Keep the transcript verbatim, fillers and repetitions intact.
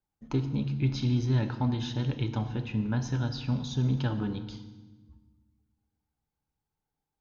Cette technique utilisée à grande échelle est en fait une macération semi-carbonique.